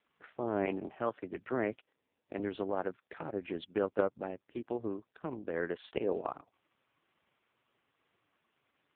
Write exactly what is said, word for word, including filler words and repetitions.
fine and healthy to drink, and there's a lot of cottages built up by people who come there to stay a while.